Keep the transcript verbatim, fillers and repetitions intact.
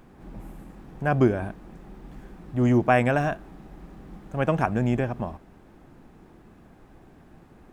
น่าเบื่ออยู่ๆไปงั้นแล้วฮะทำไมต้องถามเรื่องนี้ด้วยครับหมอ